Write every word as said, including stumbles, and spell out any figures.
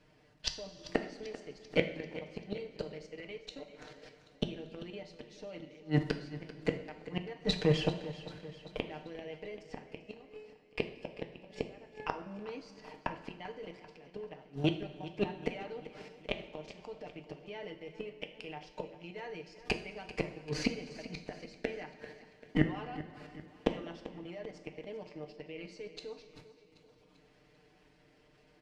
Son tres meses el reconocimiento de ese derecho y el otro día expresó el, el presidente de la comunidad, expresó, expresó, expresó en la rueda de prensa que dio que, que queríamos llegar a un mes al final de legislatura y es lo que ha planteado el Consejo Territorial, es decir, que las comunidades que tengan que reducir esta lista de espera lo hagan, pero las comunidades que tenemos los deberes hechos